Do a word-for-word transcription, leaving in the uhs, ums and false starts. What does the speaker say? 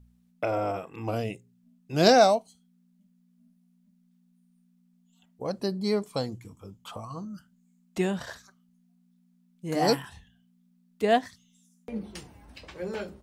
Uh, my now, what did you think of it, Tom? Duh. Yeah. Good? Duh.